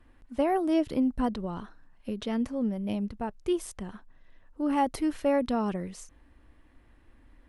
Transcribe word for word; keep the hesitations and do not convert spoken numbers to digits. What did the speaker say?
There lived in Padua a gentleman named Baptista, who had two fair daughters.